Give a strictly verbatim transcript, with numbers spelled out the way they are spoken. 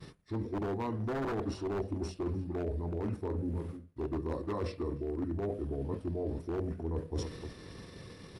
چون خداوند ما را به صراط مستقیم راهنمایی فرموده و به وعده‌اش درباره ما امامت ما وفا می‌کند. پس